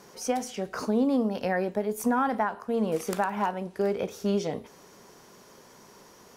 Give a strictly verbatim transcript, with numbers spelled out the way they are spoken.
Yes, you're cleaning the area, but it's not about cleaning. It's about having good adhesion.